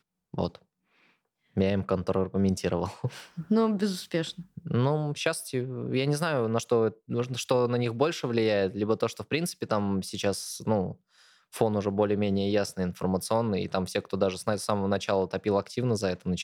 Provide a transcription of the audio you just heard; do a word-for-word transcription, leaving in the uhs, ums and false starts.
Вот. Я им контраргументировал. Ну, безуспешно. Ну, сейчас я не знаю, на что, что на них больше влияет, либо то, что, в принципе, там сейчас, ну, фон уже более-менее ясный, информационный, и там все, кто даже с самого начала топил активно за это,